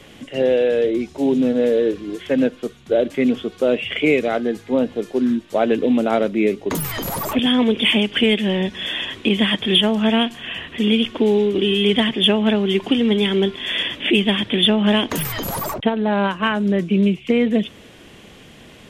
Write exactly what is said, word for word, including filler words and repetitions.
يكون سنة ألفين وستة عشر خير على التوانسة الكل وعلى الأمة العربية الكل. كل عام وانت حي بخير إذاعة الجوهرة لإذاعة الجوهرة ولكل من يعمل في إذاعة الجوهرة. إن شاء الله عام ألفين وستة عشر